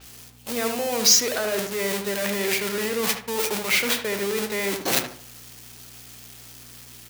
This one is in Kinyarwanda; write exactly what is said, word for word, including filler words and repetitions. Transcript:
Nyamunsi aragendera hejuru y'urupfu umushoferi w'indege